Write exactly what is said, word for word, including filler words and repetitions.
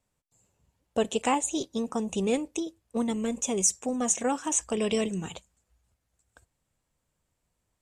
porque casi incontinenti una mancha de espumas rojas coloreó el mar.